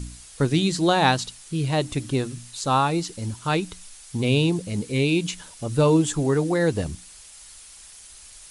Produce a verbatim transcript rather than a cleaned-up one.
For these last he had to give size and height, name and age of those who were to wear them.